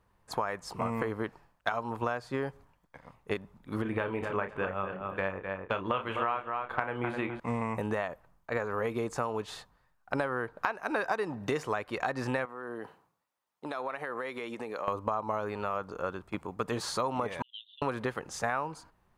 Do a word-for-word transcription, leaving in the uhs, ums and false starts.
That's why it's my mm. favorite album of last year. It really got me into like the um, that, that, that lovers rock, rock kind of music, mm. and that I got the reggae tone, which I never, I, I, I didn't dislike it. I just never, you know, when I hear reggae, you think, oh, it's Bob Marley and all the other people, but there's so much, yeah. so much different sounds